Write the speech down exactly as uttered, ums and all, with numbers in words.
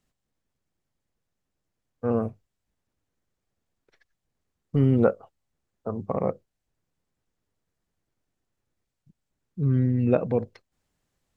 مم. مم، لا. طب- مم، لا برضه.